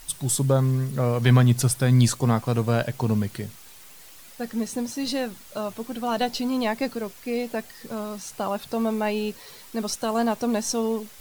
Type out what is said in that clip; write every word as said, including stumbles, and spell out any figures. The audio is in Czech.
způsobem vymanit se z té nízkonákladové ekonomiky? Tak myslím si, že pokud vláda činí nějaké kroky, tak stále v tom mají, nebo stále na tom nesou